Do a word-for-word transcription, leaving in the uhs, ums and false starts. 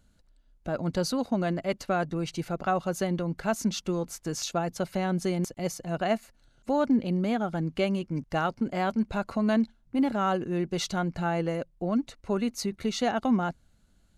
Bei Untersuchungen etwa durch die Verbrauchersendung Kassensturz des Schweizer Fernsehens S R F wurden in mehreren gängigen Gartenerdenpackungen Mineralölbestandteile und polyzyklische Aromaten